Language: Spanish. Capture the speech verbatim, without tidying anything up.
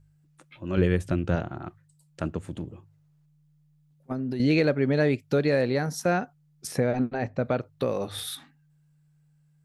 ¿O no le ves tanta, tanto futuro? Cuando llegue la primera victoria de Alianza, se van a destapar todos.